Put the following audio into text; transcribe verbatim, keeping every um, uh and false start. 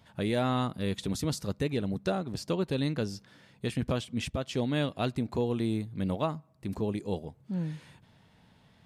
היה, כשאתם עושים אסטרטגיה למותג וסטורי טלינג, אז יש משפט, משפט שאומר, אל תמכור לי מנורה, תמכור לי אור. Mm.